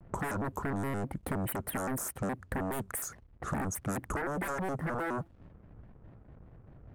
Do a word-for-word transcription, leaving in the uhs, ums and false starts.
کار بکنید که میشه ترانسکریپتومیکس ترانسکریپت کنید در این طرف